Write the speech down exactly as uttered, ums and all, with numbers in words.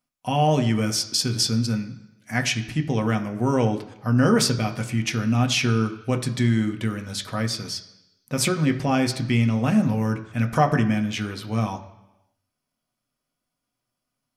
all U S citizens and actually people around the world are nervous about the future and not sure what to do during this crisis. That certainly applies to being a landlord and a property manager as well.